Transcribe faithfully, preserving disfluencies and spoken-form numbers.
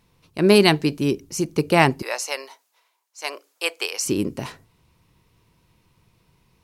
Ja meidän piti sitten kääntyä sen, sen eteen siitä.